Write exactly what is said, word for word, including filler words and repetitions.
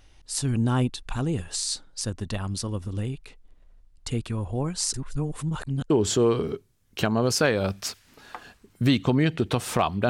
"Sir Knight Peleus," said the damsel of the lake, "take your horse." Då så kan man väl säga att vi kommer ju inte ta fram den